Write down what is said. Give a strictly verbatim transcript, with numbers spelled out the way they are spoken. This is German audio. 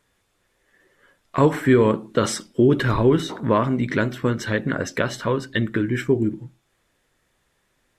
Auch für das Rote Haus waren die glanzvollen Zeiten als Gasthaus endgültig vorüber.